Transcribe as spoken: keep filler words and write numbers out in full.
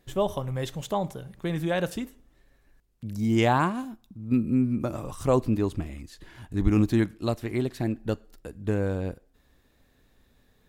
is wel gewoon de meest constante. Ik weet niet hoe jij dat ziet. Ja, m- m- grotendeels mee eens. Ik bedoel natuurlijk, laten we eerlijk zijn, dat de